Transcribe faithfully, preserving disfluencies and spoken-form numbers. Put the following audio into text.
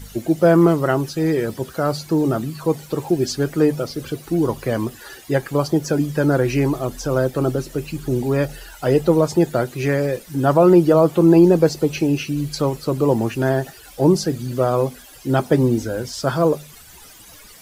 Ukupem v rámci podcastu Na východ trochu vysvětlit asi před půl rokem, jak vlastně celý ten režim a celé to nebezpečí funguje. A je to vlastně tak, že Navalny dělal to nejnebezpečnější, co, co bylo možné. On se díval na peníze, sahal